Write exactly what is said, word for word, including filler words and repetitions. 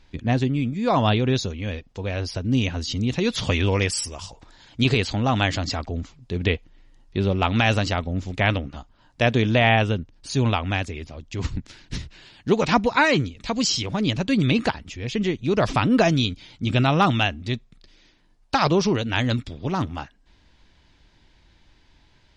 男追女，女娃娃有的时候因为不管是生理还是心理，它有脆弱的时候，你可以从浪漫上下功夫，对不对？比如说浪漫上下功夫感动他，但对男人使用浪漫这一招就如果他不爱你，他不喜欢你，他对你没感觉，甚至有点反感你，你跟他浪漫，就大多数人男人不浪漫。